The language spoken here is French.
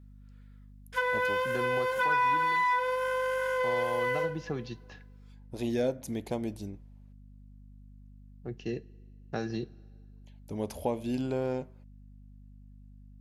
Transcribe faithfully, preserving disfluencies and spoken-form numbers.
Attends. Donne-moi trois villes en Arabie Saoudite. Riyad, Mecca, Médine. Ok, vas-y. Donne-moi trois villes